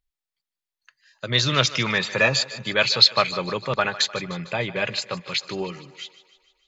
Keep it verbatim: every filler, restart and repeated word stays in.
A més d'un estiu més fresc, diverses parts d'Europa van experimentar hiverns tempestuosos.